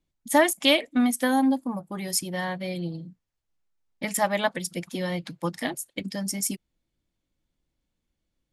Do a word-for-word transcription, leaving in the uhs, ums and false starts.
¿Sabes qué? Me está dando como curiosidad el, el saber la perspectiva de tu podcast. Entonces, sí,